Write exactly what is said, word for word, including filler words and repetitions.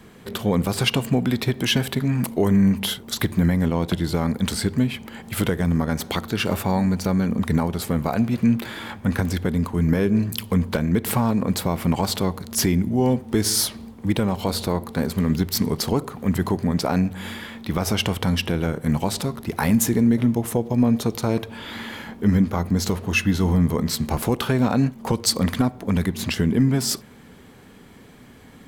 Elektro- und Wasserstoffmobilität beschäftigen und es gibt eine Menge Leute, die sagen, interessiert mich. Ich würde da gerne mal ganz praktische Erfahrungen mit sammeln und genau das wollen wir anbieten. Man kann sich bei den Grünen melden und dann mitfahren und zwar von Rostock zehn Uhr bis wieder nach Rostock, dann ist man um siebzehn Uhr zurück und wir gucken uns an die Wasserstofftankstelle in Rostock, die einzige in Mecklenburg-Vorpommern zurzeit. Im Windpark Miesdorf-Groß-Schwiesow holen wir uns ein paar Vorträge an, kurz und knapp und da gibt es einen schönen Imbiss.